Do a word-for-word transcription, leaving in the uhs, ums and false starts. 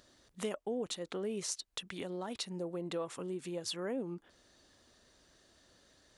There ought at least to be a light in the window of Olivia's room.